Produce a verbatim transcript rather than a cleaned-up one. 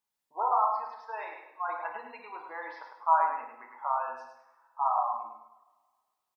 Well, I was going to say, like, I didn't think it was very surprising because um,